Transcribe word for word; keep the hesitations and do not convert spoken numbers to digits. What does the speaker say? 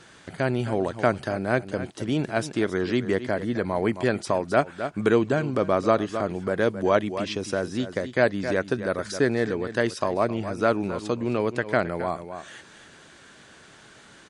کانی هەوڵەکانتان کە مترین ئاستی ڕێژەی بێکاری لە ماوەی پێنج ساڵدا برەودان بە بازاری خانوبەرە بواری پیشەسازی کە کاری زیاتر دەڕەخسێنێ لە وەتای ساڵانی هەزار و نۆ سەد و نەوەتەکانەوە.